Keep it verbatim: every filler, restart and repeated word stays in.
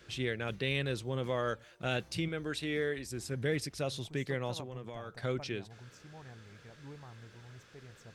year. Now, Dan is one of our uh, team members here. He's a very successful speaker and also one of our coaches.